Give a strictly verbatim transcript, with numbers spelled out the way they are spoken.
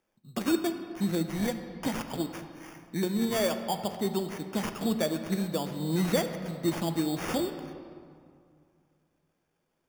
Brib qui veut dire casse-croûte. Le mineur emportait donc ce casse-croûte avec lui dans une musette qu'il descendait au fond